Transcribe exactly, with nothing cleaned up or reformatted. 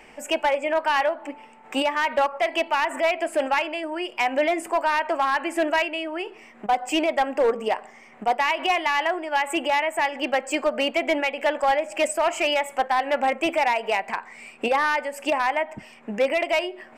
उसके परिजनों का आरोप कि यहाँ डॉक्टर के पास गए तो सुनवाई नहीं हुई, एम्बुलेंस को कहा तो वहाँ भी सुनवाई नहीं हुई, बच्ची ने दम तोड़ दिया। बताया गया लालऊ निवासी ग्यारह साल की बच्ची को बीते दिन मेडिकल कॉलेज के सौ शैय्या अस्पताल में भर्ती कराया गया था। यहाँ आज उसकी हालत बिगड़ गई।